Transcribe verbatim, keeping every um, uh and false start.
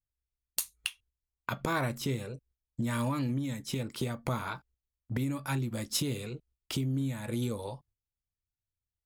apar acel nyawang mia acel ki apar bino alip acel ki mia aryo